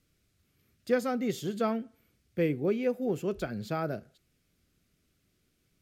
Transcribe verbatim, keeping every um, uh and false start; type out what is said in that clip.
加上第十章北国耶户所斩杀的